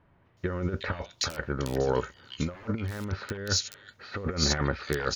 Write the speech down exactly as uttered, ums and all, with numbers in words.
You're in the top part of the world. Northern Hemisphere, Southern Hemisphere.